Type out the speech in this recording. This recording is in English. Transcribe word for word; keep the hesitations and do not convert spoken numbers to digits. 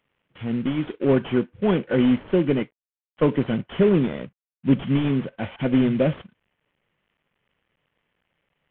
attendees, or to your point, are you still going to focus on killing it, which means a heavy investment?